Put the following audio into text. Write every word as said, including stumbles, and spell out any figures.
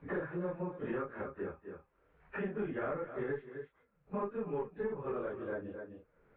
ଏହା ହେଲା ମୋ ପ୍ରିୟ ଖାଦ୍ୟ, କିନ୍ତୁ ୟାର ଟେଷ୍ଟ ମୋତେ ମୋଟେ ଭଲ ଲାଗିଲାନି।